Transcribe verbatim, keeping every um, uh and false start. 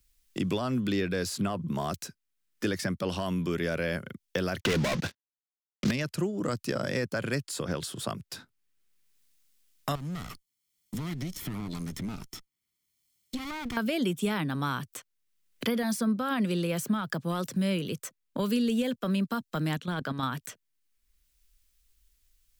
Ibland blir det snabbmat, till exempel hamburgare eller kebab. Men jag tror att jag äter rätt så hälsosamt. Anna, vad är ditt förhållande till mat? Jag lagar väldigt gärna mat. Redan som barn ville jag smaka på allt möjligt och ville hjälpa min pappa med att laga mat.